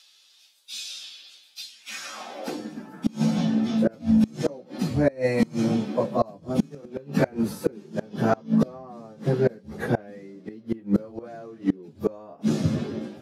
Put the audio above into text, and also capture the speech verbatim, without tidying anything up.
จบเพลงประกอบภาพยนตร์เรื่องกันสึกนะครับก็ถ้าเกิดใครได้ยินแววๆอยู่ก็